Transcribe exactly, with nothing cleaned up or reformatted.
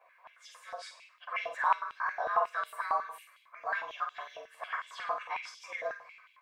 It's just such a great album. I love those songs, remind me of my youth and my strong connection to them.